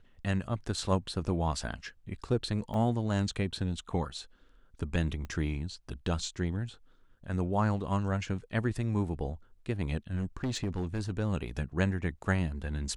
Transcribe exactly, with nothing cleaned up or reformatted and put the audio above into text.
and up the slopes of the Wasatch, eclipsing all the landscapes in its course, the bending trees, the dust streamers, and the wild onrush of everything movable, giving it an appreciable visibility that rendered it grand and inspiring.